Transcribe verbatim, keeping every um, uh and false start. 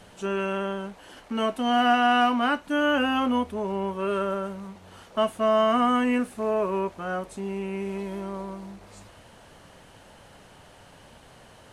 Notre matin nous trouve, enfin il faut partir.